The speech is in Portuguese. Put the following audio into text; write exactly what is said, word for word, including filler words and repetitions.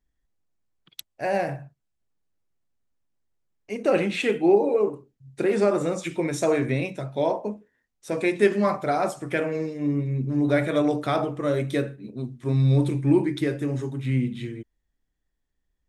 É. Então, a gente chegou três horas antes de começar o evento, a Copa. Só que aí teve um atraso, porque era um, um lugar que era locado para um outro clube que ia ter um jogo de, de